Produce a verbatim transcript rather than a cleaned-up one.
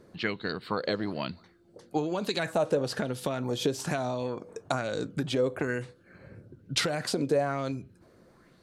Joker for everyone. Well, one thing I thought that was kind of fun was just how uh, the Joker tracks him down